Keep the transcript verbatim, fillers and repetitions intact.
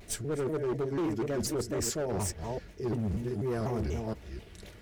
whether they believed against what they saw in, in reality.